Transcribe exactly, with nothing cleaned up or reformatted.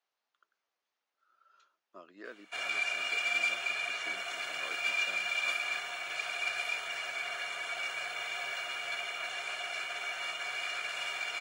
Maria liebt Alexander immer noch und versöhnt ihn erneut mit seinem Vater.